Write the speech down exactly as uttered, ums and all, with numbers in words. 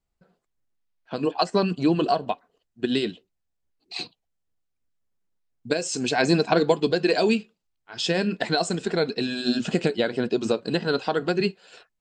هنروح اصلا يوم الاربع بالليل، بس مش عايزين نتحرك برضو بدري قوي، عشان احنا اصلا الفكره الفكره كان- يعني كانت ايه بالظبط، ان احنا نتحرك بدري